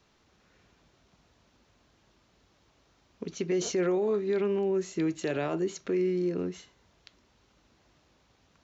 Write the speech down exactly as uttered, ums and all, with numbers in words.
у тебя серова вернулась и у тебя радость появилась